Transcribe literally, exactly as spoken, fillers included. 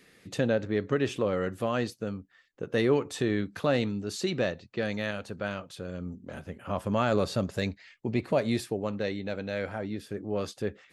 He turned out to be a British lawyer, advised them that they ought to claim the seabed going out about, um, I think, half a mile or something would be quite useful one day. You never know how useful it was to